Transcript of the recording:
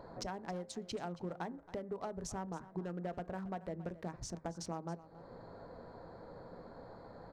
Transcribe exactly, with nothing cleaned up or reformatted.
bacaan ayat suci Al-Quran, dan doa bersama guna mendapat rahmat dan berkah serta keselamatan.